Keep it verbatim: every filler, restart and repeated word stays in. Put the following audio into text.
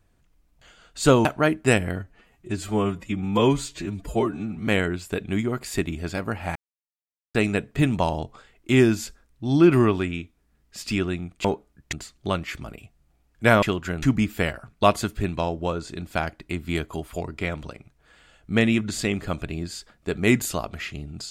So that right there is one of the most important mayors that New York City has ever had, saying that pinball is literally stealing children's lunch money. Now, children, to be fair, lots of pinball was, in fact, a vehicle for gambling. Many of the same companies that made slot machines